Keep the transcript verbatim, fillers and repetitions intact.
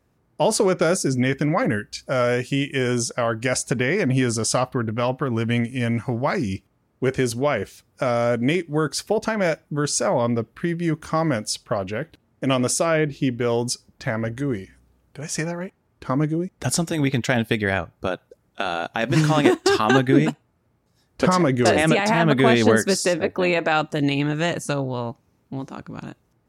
Also with us is Nathan Weinert. Uh, he is our guest today, and he is a software developer living in Hawaii with his wife. Uh, Nate works full-time at Vercel on the Preview Comments project, and on the side, he builds Tamagui. Did I say that right? Tamagui? That's something we can try and figure out, but uh, I've been calling it Tamagui. Tamagui. But, Tam- see, I have Tamagui a question works. specifically about the name of it, so we'll we'll talk about it.